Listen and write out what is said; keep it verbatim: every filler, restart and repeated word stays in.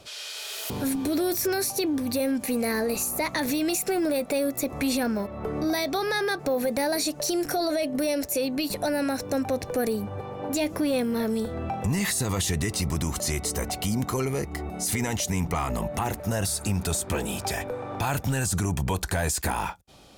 V budúcnosti budem vynálezca a vymyslím lietajúce pyžamo. Lebo mama povedala, že kýmkoľvek budem chcieť byť, ona ma v tom podporí. Ďakujem, mami. Nech sa vaše deti budú chcieť stať kýmkoľvek, s finančným plánom Partners im to splníte. partnersgroup bodka es ká